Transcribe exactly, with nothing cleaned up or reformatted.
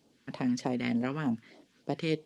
ทางชายแดนระหว่างประเทศ